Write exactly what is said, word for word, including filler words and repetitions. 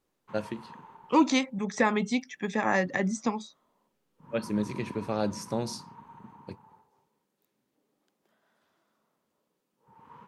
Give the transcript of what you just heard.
graphique. Ok, donc c'est un métier que tu peux faire à, à distance. Ouais, c'est un métier que je peux faire à distance.